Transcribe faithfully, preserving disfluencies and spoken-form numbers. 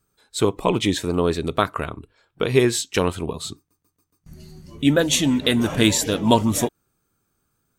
So apologies for the noise in the background, but here's Jonathan Wilson. You mention in the piece that modern football